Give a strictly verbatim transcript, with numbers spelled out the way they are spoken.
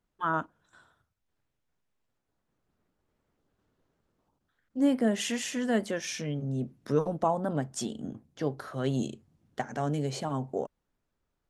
啊，那个湿湿的，就是你不用包那么紧就可以达到那个效果。